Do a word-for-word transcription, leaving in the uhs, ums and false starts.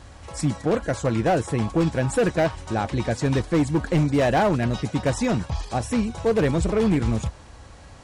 Si por casualidad se encuentran cerca, la aplicación de Facebook enviará una notificación. Así podremos reunirnos.